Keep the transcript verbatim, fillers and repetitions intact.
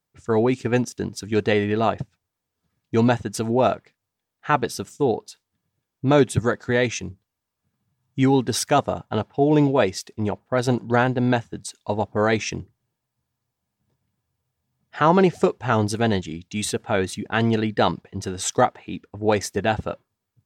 for a week of incidents of your daily life, your methods of work, habits of thought, modes of recreation, you will discover an appalling waste in your present random methods of operation. How many foot-pounds of energy do you suppose you annually dump into the scrap heap of wasted effort?